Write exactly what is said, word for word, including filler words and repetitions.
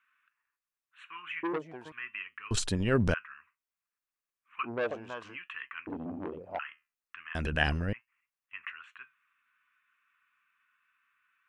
Suppose you think there's maybe a ghost in your bedroom. What measures do you take under the night? Demanded Amory, interested.